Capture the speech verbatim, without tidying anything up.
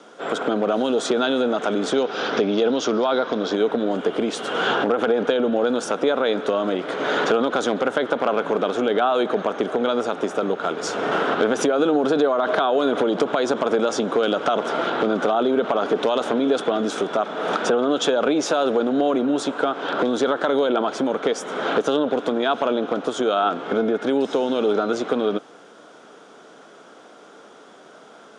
Pues conmemoramos los cien años del natalicio de Guillermo Zuluaga, conocido como Montecristo, un referente del humor en nuestra tierra y en toda América. Será una ocasión perfecta para recordar su legado y compartir con grandes artistas locales. El Festival del Humor se llevará a cabo en el Pueblito País a partir de las cinco de la tarde, con entrada libre para que todas las familias puedan disfrutar. Será una noche de risas, buen humor y música, con un cierre a cargo de la máxima orquesta. Esta es una oportunidad para el encuentro ciudadano, rendir tributo a uno de los grandes íconos de